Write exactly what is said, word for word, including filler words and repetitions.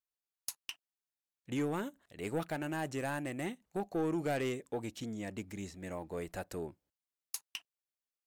Riũa rĩgwakana na njĩra nene gũkũ ũrugarĩ ũgĩkinyia degrees mĩrongo ĩtatũ.